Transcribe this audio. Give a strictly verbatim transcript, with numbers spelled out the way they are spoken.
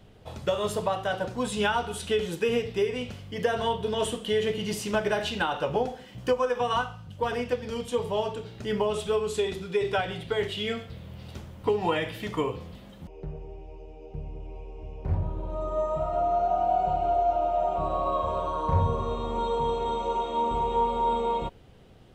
da nossa batata cozinhar, dos queijos derreterem e da no, do nosso queijo aqui de cima gratinar, tá bom? Então eu vou levar lá quarenta minutos, eu volto e mostro pra vocês no detalhe de pertinho como é que ficou.